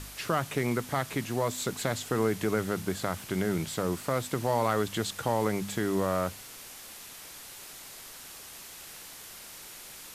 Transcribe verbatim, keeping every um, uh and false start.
tracking, the package was successfully delivered this afternoon. So first of all, I was just calling to uh,